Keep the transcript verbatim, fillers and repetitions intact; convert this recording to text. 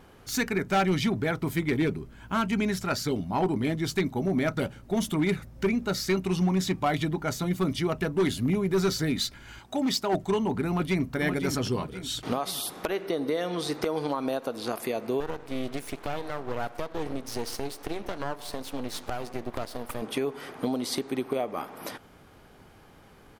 Secretário Gilberto Figueiredo, a administração Mauro Mendes tem como meta construir trinta centros municipais de educação infantil até dois mil e dezesseis. Como está o cronograma de entrega dessas obras? Nós pretendemos e temos uma meta desafiadora de edificar e inaugurar até dois mil e dezesseis trinta novos centros municipais de educação infantil no município de Cuiabá.